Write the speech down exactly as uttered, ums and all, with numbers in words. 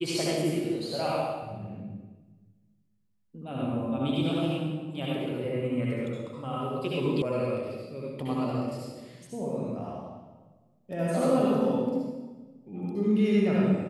下についているとしたら、うん、まあ、まあ、右の辺にやってくる、左にやってくるとか、まあ、結構向き悪いわけです。止まらないです。そうなんだ。いや、それはもう、運ゲーになる。